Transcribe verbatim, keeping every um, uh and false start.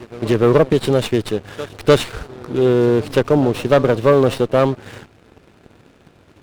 gdzie w Europie czy na świecie ktoś yy, chce komuś zabrać wolność, to tam